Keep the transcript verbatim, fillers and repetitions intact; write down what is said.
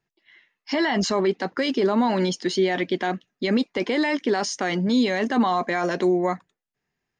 Helen soovitab kõigil oma unistusi järgida ja mitte kellelgi lasta end nii-öelda maa peale tuua.